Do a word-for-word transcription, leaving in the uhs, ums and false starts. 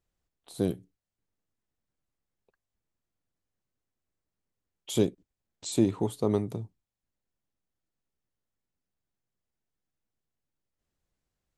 Sí, sí, sí, justamente.